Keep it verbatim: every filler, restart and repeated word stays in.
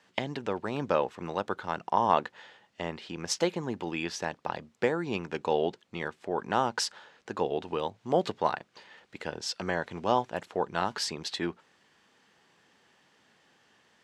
end of the rainbow from the leprechaun Og, and he mistakenly believes that by burying the gold near Fort Knox, the gold will multiply, because American wealth at Fort Knox seems to